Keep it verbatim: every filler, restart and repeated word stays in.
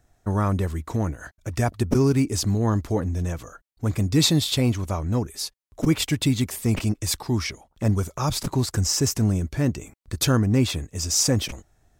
around every corner, adaptability is more important than ever. When conditions change without notice, quick strategic thinking is crucial. And with obstacles consistently impending, determination is essential.